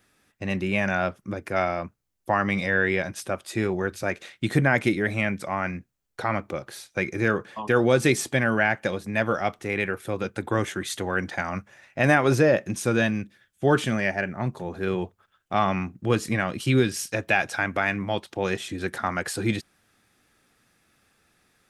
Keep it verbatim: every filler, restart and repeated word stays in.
in Indiana, like a farming area and stuff too, where it's like you could not get your hands on comic books. Like there, oh. there was a spinner rack that was never updated or filled at the grocery store in town, and that was it. And so then, fortunately, I had an uncle who um was, you know, he was at that time buying multiple issues of comics, so he just